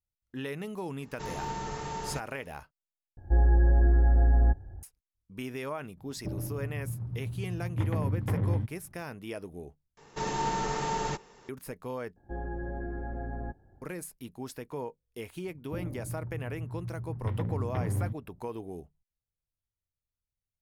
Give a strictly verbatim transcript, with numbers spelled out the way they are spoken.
Lehenengo unitatea. Sarrera. Bideoan ikusi duzuenez, egien lan giroa hobetzeko kezka handia dugu. Urtzeko et... Horrez ikusteko, egiek duen jazarpenaren kontrako protokoloa ezagutuko dugu.